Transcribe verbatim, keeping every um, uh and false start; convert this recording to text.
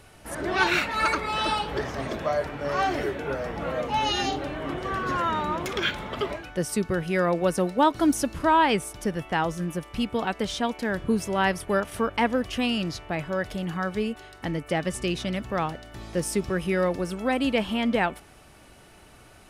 The superhero was a welcome surprise to the thousands of people at the shelter whose lives were forever changed by Hurricane Harvey and the devastation it brought. The superhero was ready to hand out